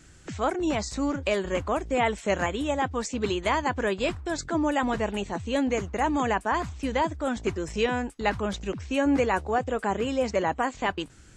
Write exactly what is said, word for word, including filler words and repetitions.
California Sur, el recorte al cerraría la posibilidad a proyectos como la modernización del tramo La Paz-Ciudad Constitución, la construcción de la cuatro carriles de La Paz a Pit.